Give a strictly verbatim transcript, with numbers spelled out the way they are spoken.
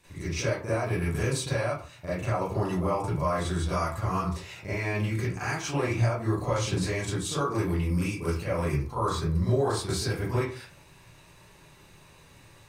You can check that in Events tab at California Wealth Advisors dot com, and you can actually have your questions answered, certainly when you meet with Kelly in person. More specifically,